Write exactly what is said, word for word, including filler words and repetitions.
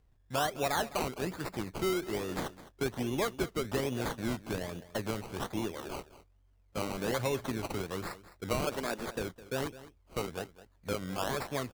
But what I found interesting, too, is if you looked at the game this weekend against the Steelers, uh, they were hosting the Steelers. The guys and I just said, thank COVID. The minus one